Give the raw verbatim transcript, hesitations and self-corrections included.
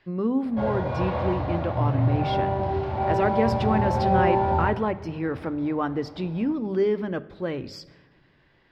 Move more deeply into automation. As our guests join us tonight, I'd like to hear from you on this. Do you live in a place